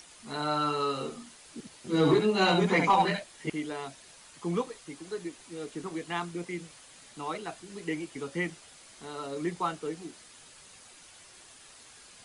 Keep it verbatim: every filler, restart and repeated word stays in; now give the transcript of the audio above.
uh, Nguyễn Nguyễn Thành Phong đấy thì là cùng lúc ấy, thì cũng đã được uh, truyền thông Việt Nam đưa tin nói là cũng bị đề nghị kỷ luật thêm uh, liên quan tới vụ